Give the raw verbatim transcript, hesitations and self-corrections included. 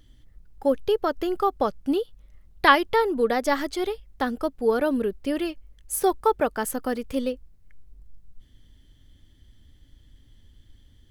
କୋଟିପତିଙ୍କ ପତ୍ନୀ ଟାଇଟାନ୍ ବୁଡ଼ାଜାହାଜରେ ତାଙ୍କ ପୁଅର ମୃତ୍ୟୁରେ ଶୋକ ପ୍ରକାଶ କରିଥିଲେ।